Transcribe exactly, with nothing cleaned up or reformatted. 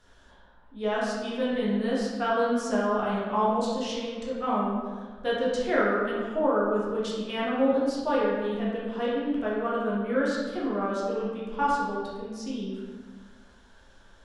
Yes, even in this felon's cell I am almost ashamed to own that the terror and horror with which the animal inspired me had been heightened by one of the merest chimeras it would be possible to conceive.